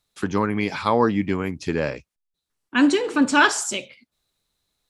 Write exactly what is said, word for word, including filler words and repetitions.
for joining me. How are you doing today? I'm doing fantastic.